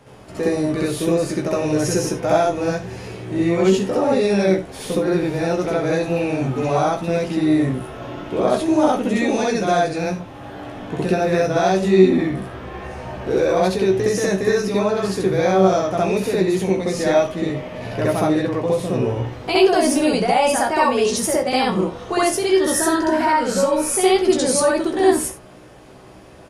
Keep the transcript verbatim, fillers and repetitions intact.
Tem pessoas que estão necessitadas, né? E hoje estão aí, né, sobrevivendo através de um, de um ato, né, que eu acho que um ato de humanidade, né? Porque na verdade, eu acho que eu tenho certeza que onde ela estiver, ela está muito feliz com esse ato que, que a família proporcionou. Em dois mil e dez, até o mês de setembro, o Espírito Santo realizou cento e dezoito trans